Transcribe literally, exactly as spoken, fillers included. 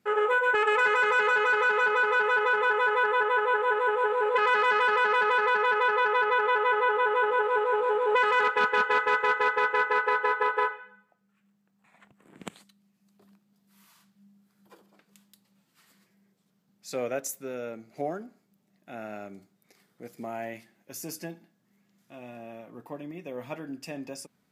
So that's the horn um, with my assistant uh, recording me. They're one hundred ten decibels.